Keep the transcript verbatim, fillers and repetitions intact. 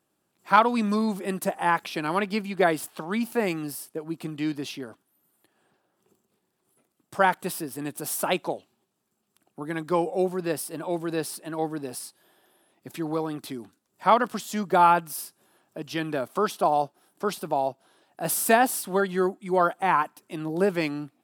How do we move into action? I want to give you guys three things that we can do this year. Practices, and it's a cycle. We're going to go over this and over this and over this if you're willing to. How to pursue God's agenda. First of all, first of all, assess where you're, you are at in living